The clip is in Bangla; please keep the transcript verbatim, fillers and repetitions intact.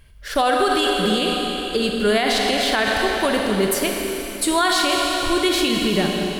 সর্বদিক দিয়ে এই প্রয়াসকে সার্থক করে তুলেছে চুয়াশের ক্ষুদে শিল্পীরা।